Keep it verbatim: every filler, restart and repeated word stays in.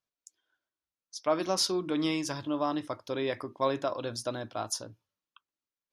Zpravidla jsou do něj zahrnovány faktory jako kvalita odevzdané práce.